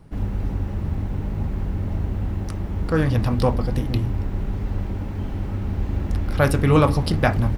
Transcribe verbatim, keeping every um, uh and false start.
ก็ยังเห็นทำตัวปกติดีใครจะไปรู้เราเขาคิดแบบนั้น